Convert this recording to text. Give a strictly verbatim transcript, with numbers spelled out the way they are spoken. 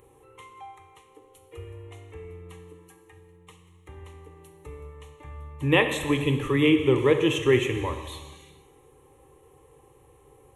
Next, we can create the registration marks.